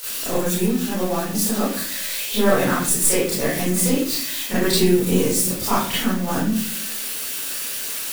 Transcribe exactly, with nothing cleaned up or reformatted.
overview. Number one is the hook, hero and opposite state to their end state. Number two is the plot, turn one.